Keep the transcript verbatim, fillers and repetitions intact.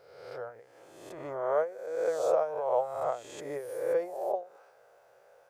journey. Alright? Decided I'll not be faithful